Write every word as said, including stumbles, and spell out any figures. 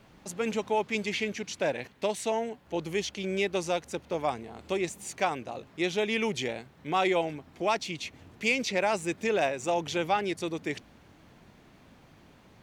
Będzie około pięćdziesiąt cztery. To są podwyżki nie do zaakceptowania. To jest skandal. Jeżeli ludzie mają płacić pięć razy tyle za ogrzewanie co dotychczas,